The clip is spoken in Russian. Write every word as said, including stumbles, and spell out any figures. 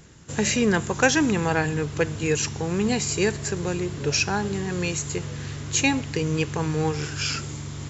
афина покажи мне моральную поддержку, у меня сердце болит, душа не на месте, чем ты не поможешь